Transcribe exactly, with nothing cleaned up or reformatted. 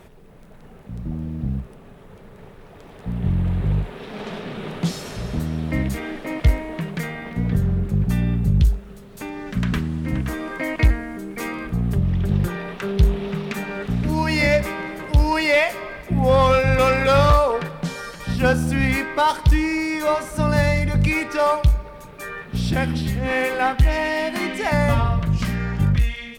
Je suis parti au soleil de Quito chercher la vérité.